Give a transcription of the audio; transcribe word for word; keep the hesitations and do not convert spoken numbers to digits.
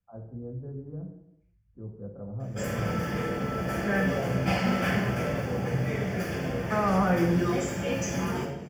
Al siguiente día yo fui a trabajar. Ay, no.